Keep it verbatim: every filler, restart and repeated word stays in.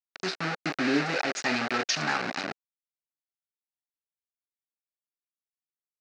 Löwe als seinen deutschen Namen an.